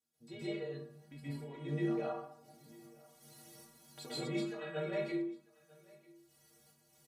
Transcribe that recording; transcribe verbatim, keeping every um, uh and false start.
did before you knew God. So he's trying to make it